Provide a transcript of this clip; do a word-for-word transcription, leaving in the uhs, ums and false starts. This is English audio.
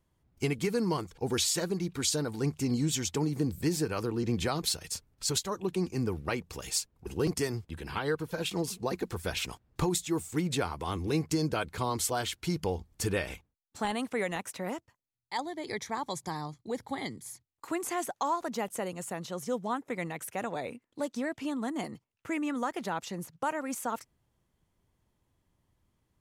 In a given month, over seventy percent of LinkedIn users don't even visit other leading job sites. So start looking in the right place. With LinkedIn, you can hire professionals like a professional. Post your free job on linkedin dot com slash people today. Planning for your next trip? Elevate your travel style with Quince. Quince has all the jet-setting essentials you'll want for your next getaway, like European linen, premium luggage options, buttery soft...